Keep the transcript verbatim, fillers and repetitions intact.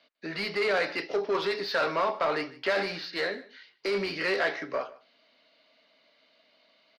L'idée a été proposée initialement par les Galiciens émigrés à Cuba.